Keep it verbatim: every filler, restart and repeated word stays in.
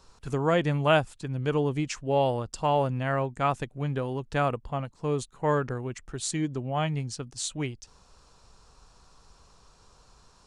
To the right and left, in the middle of each wall, a tall and narrow Gothic window looked out upon a closed corridor which pursued the windings of the suite.